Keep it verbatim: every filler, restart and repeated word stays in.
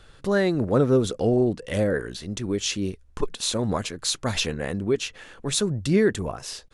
playing one of those old airs into which he put so much expression and which were so dear to us.